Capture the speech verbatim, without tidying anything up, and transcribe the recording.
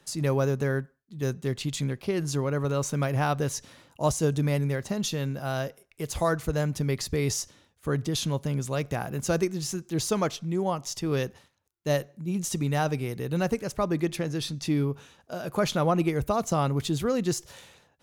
you know, whether they're, they're teaching their kids or whatever else they might have that's also demanding their attention, uh, it's hard for them to make space for additional things like that. And so I think there's, there's so much nuance to it that needs to be navigated. And I think that's probably a good transition to a question I want to get your thoughts on, which is really just